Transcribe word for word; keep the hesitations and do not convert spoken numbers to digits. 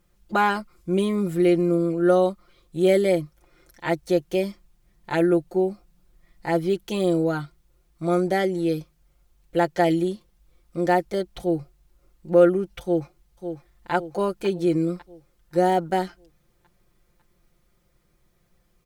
Kpa minvlenu lo yele acheke, aloko, aviekewa, mandalie, plakali, ngatetro, gbolutro, akokejenu, gaba.